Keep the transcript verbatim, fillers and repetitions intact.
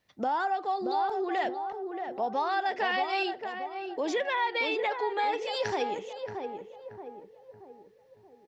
بارك الله لك وبارك عليك وجمع بينكما في خير.